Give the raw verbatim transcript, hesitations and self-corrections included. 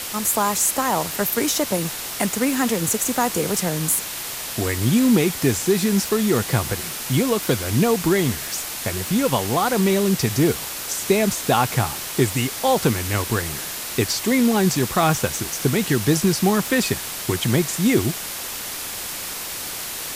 slash style for free shipping and three sixty-five day returns. When you make decisions for your company, you look for the no-brainers. And if you have a lot of mailing to do, Stamps dot com is the ultimate no-brainer. It streamlines your processes to make your business more efficient, which makes you